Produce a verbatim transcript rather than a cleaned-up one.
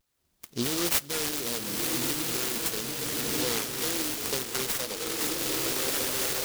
Lewisburg and Newburgh were early Quaker settlers.